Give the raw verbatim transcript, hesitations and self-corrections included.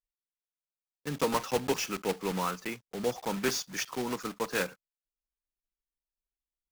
Intom ma tħobbux lill-poplu Malti u moħħkom biss biex tkunu fil-poter.